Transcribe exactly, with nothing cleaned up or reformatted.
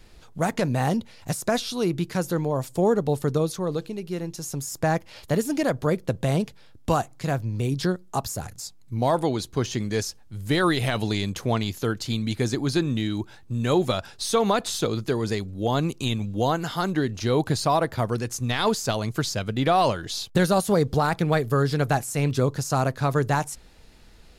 recommend, especially because they're more affordable for those who are looking to get into some spec that isn't going to break the bank, but could have major upsides. Marvel was pushing this very heavily in twenty thirteen because it was a new Nova, so much so that there was a one in one hundred Joe Quesada cover that's now selling for seventy dollars. There's also a black and white version of that same Joe Quesada cover that's